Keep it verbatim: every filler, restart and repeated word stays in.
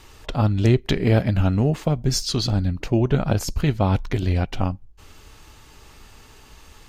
Fortan lebte er in Hannover bis zu seinem Tode als Privatgelehrter.